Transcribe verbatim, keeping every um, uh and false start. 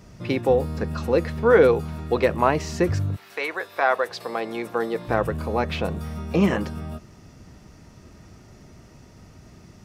people to click through will get my six favorite fabrics from my new Vernia fabric collection. And